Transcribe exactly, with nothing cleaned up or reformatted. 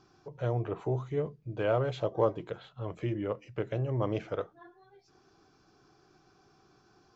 Es un refugio de aves acuáticas, anfibios y pequeños mamíferos.